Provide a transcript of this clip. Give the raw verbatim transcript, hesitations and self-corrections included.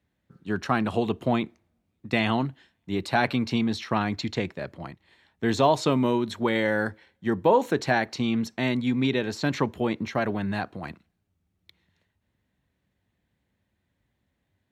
you're trying to hold a point down. The attacking team is trying to take that point. There's also modes where you're both attack teams and you meet at a central point and try to win that point.